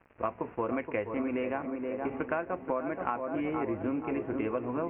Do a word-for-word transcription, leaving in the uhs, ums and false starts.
तो आपको फॉर्मेट कैसे मिलेगा, इस प्रकार का फॉर्मेट आपके रिज्यूम के लिए सुटेबल होगा।